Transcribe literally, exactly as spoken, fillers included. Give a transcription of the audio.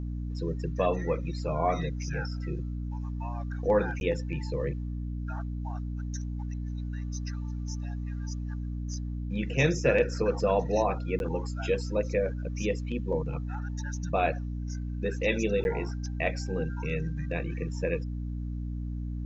so it's above what you saw on the P S two. Or the P S P, sorry. You can set it so it's all blocky and it looks just like a, a P S P blown up, but this emulator is excellent in that you can set it